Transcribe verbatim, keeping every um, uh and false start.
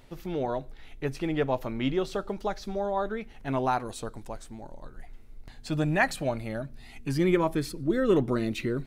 the femoral, it's going to give off a medial circumflex femoral artery and a lateral circumflex femoral artery. So the next one here is going to give off this weird little branch here